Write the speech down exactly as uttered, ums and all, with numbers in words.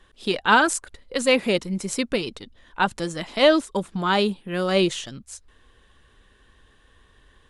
he asked, as I had anticipated, after the health of my relations.